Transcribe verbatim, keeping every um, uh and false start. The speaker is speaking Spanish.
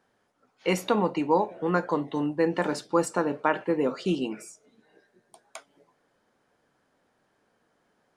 Esto motivó una contundente respuesta de parte de O'Higgins.